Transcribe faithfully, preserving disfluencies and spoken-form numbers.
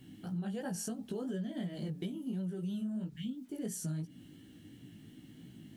uma geração toda, né? É bem, é um joguinho bem interessante.